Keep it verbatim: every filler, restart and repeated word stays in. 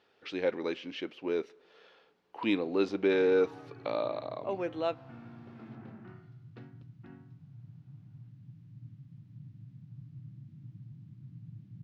Actually had relationships with Queen Elizabeth. Um, oh, would love.